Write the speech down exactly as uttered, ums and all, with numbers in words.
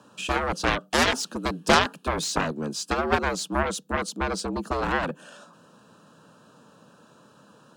Share it's our Ask the Doctor segment. Stay with us. More sports medicine weekly ahead.